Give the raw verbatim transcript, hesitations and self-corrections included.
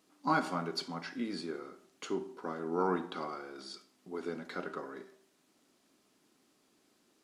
I find it's much easier to prioritize within a category.